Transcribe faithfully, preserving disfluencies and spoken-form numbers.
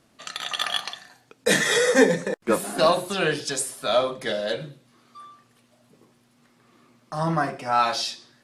Seltzer is just so good. Oh my gosh.